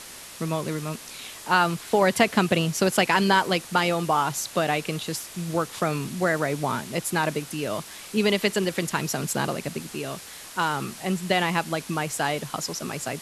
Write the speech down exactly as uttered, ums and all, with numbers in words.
remotely remote, um, for a tech company. So it's like I'm not like my own boss, but I can just work from wherever I want. It's not a big deal. Even if it's in different time zones, it's not like a big deal. Um, and then I have like my side hustles and my side